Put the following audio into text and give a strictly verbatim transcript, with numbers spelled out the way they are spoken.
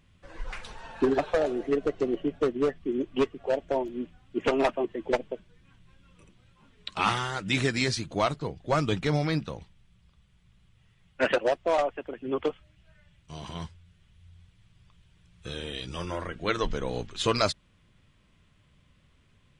Y más para decirte que dijiste diez y, diez y cuarto y son las once y cuarto. Ah, dije diez y cuarto. ¿Cuándo? ¿En qué momento? Hace rato, hace tres minutos. Ajá. Eh, no, no recuerdo, pero son las...